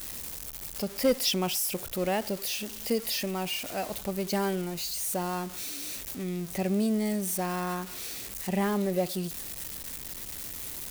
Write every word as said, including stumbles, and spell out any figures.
to Ty trzymasz strukturę, to Ty trzymasz odpowiedzialność za terminy, za ramy, w jakich